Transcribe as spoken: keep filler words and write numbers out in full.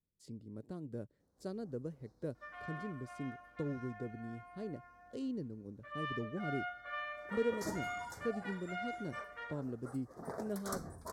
ꯁꯤꯡꯒꯤ ꯃꯇꯥꯡꯗ ꯆꯥꯟꯅꯗꯕ ꯍꯦꯛꯇ ꯈꯟꯖꯤꯟꯕꯁꯤꯡ ꯇꯧꯔꯣꯏꯗꯕꯅꯤ ꯍꯥꯏꯅ ꯑꯩꯅ ꯅꯉꯣꯟꯗ ꯍꯥꯏꯕꯗ ꯋꯥꯔꯦ꯫ ꯃꯔꯝ ꯑꯗꯨꯅ ꯀꯔꯤꯒꯨꯝꯕ ꯅꯍꯥꯛꯅ ꯄꯥꯝꯂꯕꯗꯤ ꯅꯍꯥꯛ